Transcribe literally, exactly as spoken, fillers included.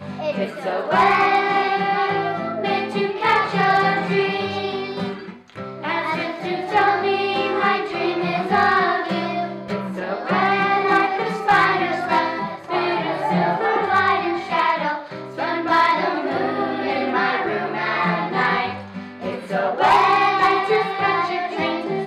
It's a web meant to catch a dream, and since you told me my dream is of you, it's a web like a spider's web, made of silver light and shadow, spun by the moon in my room at night. It's a web meant to catch a dream,